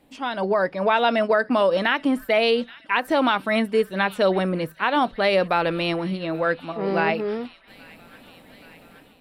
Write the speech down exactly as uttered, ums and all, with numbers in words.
trying to work and while I'm in work mode, and I can say, I tell my friends this and I tell women this, I don't play about a man when he in work mode. Mm-hmm. Like,